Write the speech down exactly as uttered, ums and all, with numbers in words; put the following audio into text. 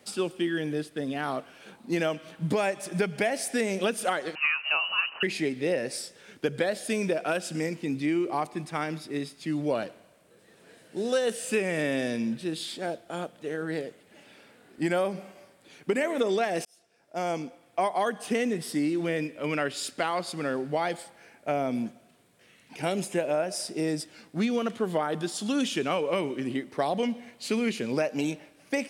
still figuring this thing out, you know. But the best thing, let's, all right, appreciate this. The best thing that us men can do oftentimes is to what? Listen. Just shut up, Derek. You know? But nevertheless, um, our, our tendency when, when our spouse, when our wife um, comes to us is we want to provide the solution. Oh, oh, problem, solution. Let me fix